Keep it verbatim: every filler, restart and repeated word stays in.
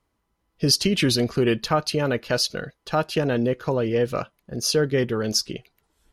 His teachers included Tatiana Kestner, Tatiana Nikolayeva, and Sergei Durinsky.